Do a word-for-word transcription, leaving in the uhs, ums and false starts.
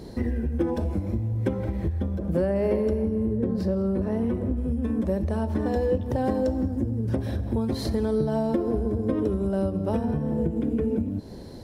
There's a land that I've heard of once in a lullaby.